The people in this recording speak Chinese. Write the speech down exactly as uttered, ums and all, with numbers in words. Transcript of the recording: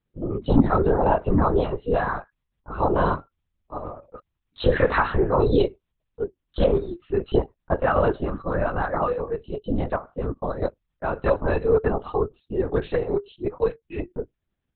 嗯，经常就是来经常联系啊，然后呢，呃，其实他很容易建议自己他交了新朋友了，然后又会提今天找新朋友，然后交朋友就会比较投机，我深有体会。